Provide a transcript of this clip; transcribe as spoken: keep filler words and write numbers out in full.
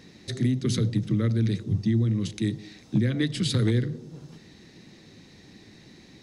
Escritos al titular del Ejecutivo en los que le han hecho saber